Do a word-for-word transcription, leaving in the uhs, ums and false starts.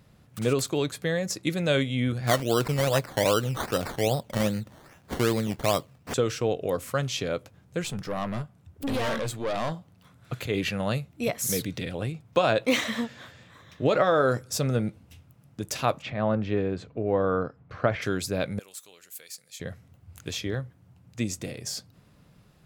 middle school experience, even though you have words in there like hard and stressful, and through when you talk social or friendship, there's some drama in yeah. there as well, occasionally. Yes. Maybe daily. But what are some of the the top challenges or pressures that middle schoolers are facing this year? This year? These days?